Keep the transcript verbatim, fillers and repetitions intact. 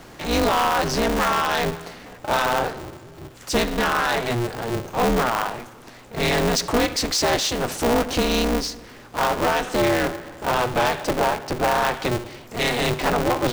Elah, Zimri, uh, Tibni, and, and Omri. And this quick succession of four kings uh, right there, uh, back to back to back, and, and, and kind of what was